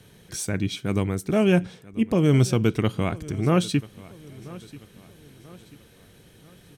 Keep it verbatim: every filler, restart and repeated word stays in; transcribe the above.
z serii Świadome Zdrowie i powiemy sobie trochę o aktywności.